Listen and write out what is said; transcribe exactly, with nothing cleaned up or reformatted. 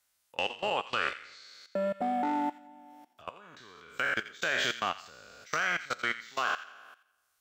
All aboard, please. Owing to a defective station master, trains have been slacked.